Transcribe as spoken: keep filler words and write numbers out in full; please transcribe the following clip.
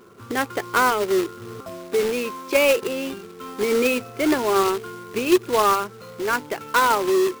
not the awu, beneath J E, beneath Dinawa, Beatwa, not the awu.